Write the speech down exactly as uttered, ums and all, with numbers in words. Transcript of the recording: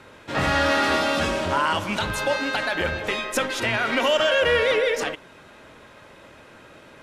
Auf dem Tanzboden, da wird viel zum Stern.